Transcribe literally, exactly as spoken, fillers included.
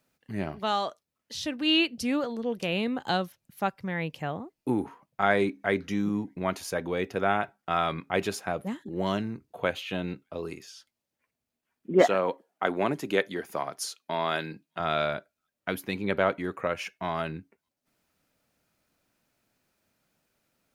Yeah. Well, should we do a little game of fuck, marry, kill? Ooh, I I do want to segue to that. Um, I just have yeah. one question, Elise. Yeah. So I wanted to get your thoughts on. Uh, I was thinking about your crush on